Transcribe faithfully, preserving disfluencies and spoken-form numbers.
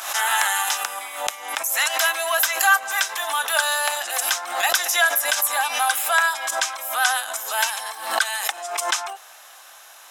Senga mi wazinga pipi modwe. Meji ya tete ya mafa, fa, fa.